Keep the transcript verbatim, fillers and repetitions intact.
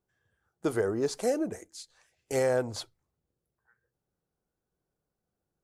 the various candidates. And